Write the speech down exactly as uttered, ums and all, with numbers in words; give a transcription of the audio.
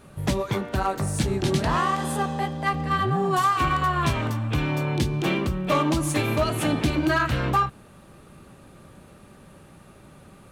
Foi um tal de segurar essa peteca no ar, como se fosse empinar.